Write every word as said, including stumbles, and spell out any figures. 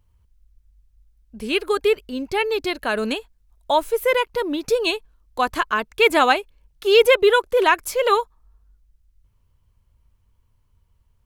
ধীরগতির ইন্টারনেটের কারণে অফিসের একটা মিটিংয়ে কথা আটকে যাওয়ায় কী যে বিরক্তি লাগছিল!